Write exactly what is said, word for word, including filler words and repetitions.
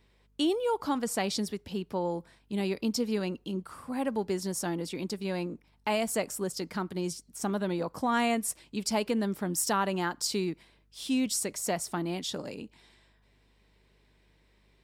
In your conversations with people, you know, you're interviewing incredible business owners, you're interviewing A S X-listed companies, some of them are your clients, you've taken them from starting out to huge success financially.